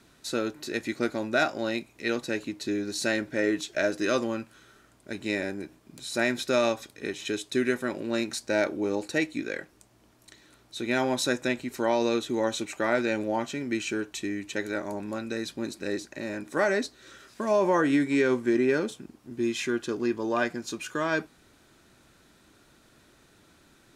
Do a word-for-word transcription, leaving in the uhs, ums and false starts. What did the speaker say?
So t if you click on that link, it'll take you to the same page as the other one. Again, same stuff, it's just two different links that will take you there. So again, I want to say thank you for all those who are subscribed and watching. Be sure to check us out on Mondays, Wednesdays, and Fridays for all of our Yu-Gi-Oh videos. Be sure to leave a like and subscribe.